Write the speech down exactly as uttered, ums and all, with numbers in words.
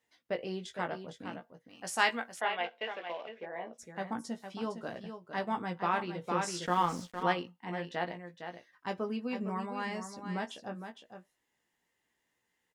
but age caught, but up, age with caught up with me. Aside from, Aside from my physical, from my appearance, appearance, I want to feel, want to good. feel good. I want my body, want my to, feel body strong, to feel strong, light, energetic. energetic. I believe we've I believe normalized, normalized much of much of